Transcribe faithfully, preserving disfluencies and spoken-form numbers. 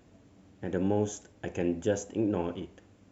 at the most I can just ignore it